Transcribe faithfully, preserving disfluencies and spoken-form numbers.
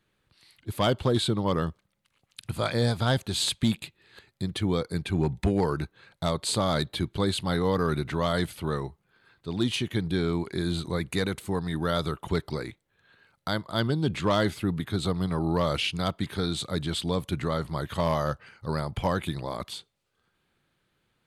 If I place an order, if I if I have to speak into a into a board outside to place my order at a drive-through, the least you can do is like get it for me rather quickly. I'm I'm in the drive-through because I'm in a rush, not because I just love to drive my car around parking lots.